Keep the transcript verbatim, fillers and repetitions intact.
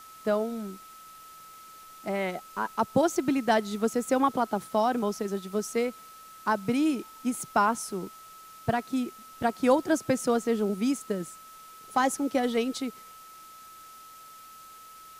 Então, é, a, a possibilidade de você ser uma plataforma, ou seja, de você abrir espaço para que, para que outras pessoas sejam vistas, faz com que a gente